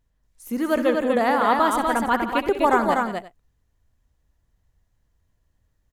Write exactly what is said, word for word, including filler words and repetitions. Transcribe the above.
சிறுவர்கள் கூட ஆபாச படம் பார்த்து கெட்டு போறாங்க.